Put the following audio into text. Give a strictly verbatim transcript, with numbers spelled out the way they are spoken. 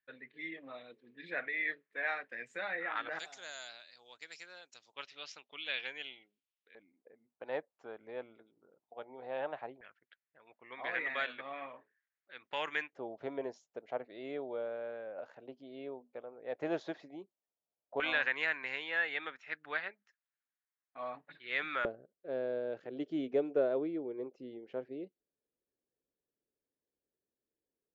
خليكيه ما تقوليش عليه بتاع تحسها هي على عندها فكره هو كده كده انت فكرت فيه اصلا كل اغاني ال... ال... البنات اللي هي المغنيين هي اغاني حريمي على فكره يعني هم كلهم اه بيغنوا بقى يعني اه الامباورمنت وفيمينست مش عارف ايه وخليكي ايه والكلام ده. يعني تيلر سويفت دي كل اه اغانيها ان هي يا اما بتحب واحد اه يا اما آه خليكي جامده قوي وان انت مش عارف ايه